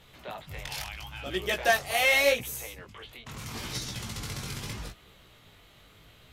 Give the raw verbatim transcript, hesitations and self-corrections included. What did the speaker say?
Stop standing. Oh, I don't have Let me get that ace!